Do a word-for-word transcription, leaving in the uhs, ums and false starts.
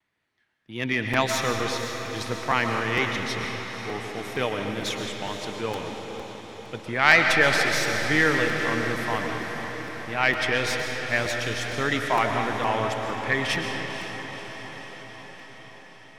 The Indian Health Service is the primary agency for fulfilling this responsibility. But the I H S is severely underfunded. The I H S has just three thousand five hundred dollars per patient